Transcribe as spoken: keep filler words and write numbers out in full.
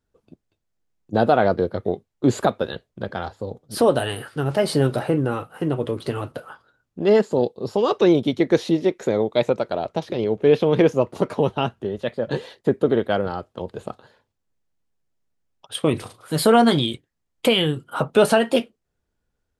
なだらかというか、こう、薄かったじゃん。だからそう。そうだね。なんか大してなんか変な、変なこと起きてなかったな。で、そう、その後に結局 シージェックス が公開されたから、確かにオペレーションヘルスだったのかもなってめちゃくちゃ説得力あるなって思ってさ。賢いな。でそれは何？ テン 発表されて